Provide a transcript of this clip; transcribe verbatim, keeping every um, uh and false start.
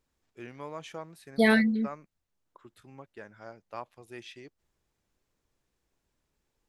Önemli olan şu anda senin bu Yani hayattan kurtulmak, yani hayat daha fazla yaşayıp